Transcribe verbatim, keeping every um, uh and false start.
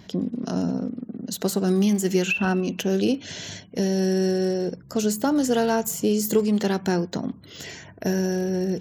takim sposobem między wierszami, czyli korzystamy z relacji z drugim terapeutą.